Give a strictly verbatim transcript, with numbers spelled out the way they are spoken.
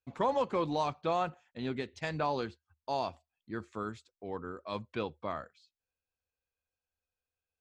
promo code Locked On, and you'll get ten dollars off your first order of Built Bars.